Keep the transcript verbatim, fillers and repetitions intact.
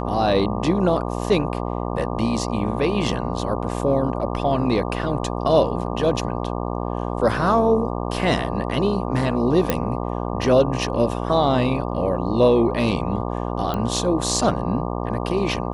I do not think that these evasions are performed upon the account of judgment. For how can any man living judge of high or low aim on so sudden an occasion?